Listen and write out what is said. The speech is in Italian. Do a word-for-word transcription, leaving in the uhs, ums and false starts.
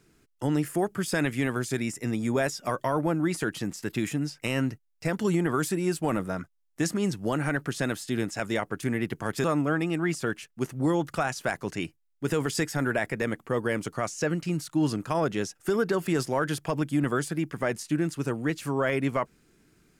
Only four percent of universities in the U S are R one research institutions, and Temple University is one of them. This means one hundred percent of students have the opportunity to participate in learning and research with world-class faculty. With over six hundred academic programs across seventeen schools and colleges, Philadelphia's largest public university provides students with a rich variety of opportunities.